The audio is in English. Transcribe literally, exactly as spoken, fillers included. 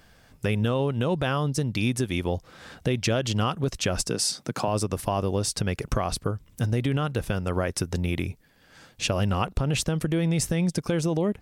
They know no bounds in deeds of evil. They judge not with justice the cause of the fatherless to make it prosper, and they do not defend the rights of the needy. Shall I not punish them for doing these things, declares the Lord?